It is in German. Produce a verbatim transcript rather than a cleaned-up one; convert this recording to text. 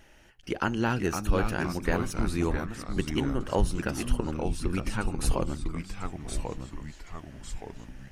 Die Anlage ist heute ein modernes Museum mit Innen- und Außengastronomie sowie Tagungsräumen.